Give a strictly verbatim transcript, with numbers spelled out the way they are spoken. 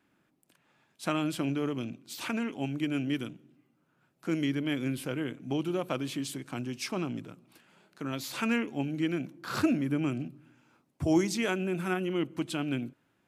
사랑하는 성도 여러분, 산을 옮기는 믿음, 그 믿음의 은사를 모두 다 받으실 수 있게 간절히 축원합니다. 그러나 산을 옮기는 큰 믿음은 보이지 않는 하나님을 붙잡는